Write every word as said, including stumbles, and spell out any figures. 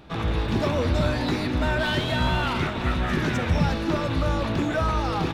Dans le l'Himalaya, je te vois comme un boulard.